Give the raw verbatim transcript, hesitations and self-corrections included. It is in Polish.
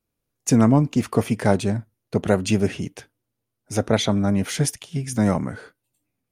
Cynamonki w Kofikadzie to prawdziwy hit. Zapraszam na nie wszystkich znajomych.